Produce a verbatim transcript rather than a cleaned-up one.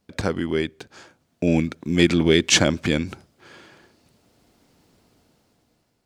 Heavyweight und Middleweight Champion.